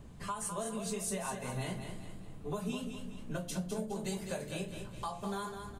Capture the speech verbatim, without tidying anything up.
खास वर्ग विशेष से आते हैं, वही नक्षत्रों को देख करके अपना